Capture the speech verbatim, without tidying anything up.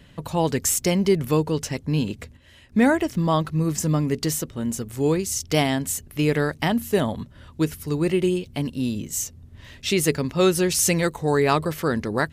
Called extended vocal technique, Meredith Monk moves among the disciplines of voice, dance, theater, and film with fluidity and ease. She's a composer, singer, choreographer, and director